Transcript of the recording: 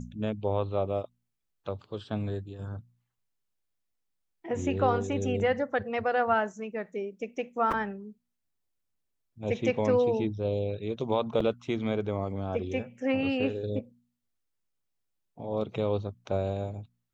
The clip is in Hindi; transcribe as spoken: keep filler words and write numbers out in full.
ने बहुत ज्यादा टफ क्वेश्चन ले दिया है। ऐसी कौन सी चीज ये है जो फटने पर आवाज नहीं करती? टिक टिक वन, टिक ऐसी टिक टू, कौन सी चीज है? ये तो बहुत गलत चीज मेरे दिमाग में आ टिक रही है। Tick three. वैसे और क्या हो सकता है?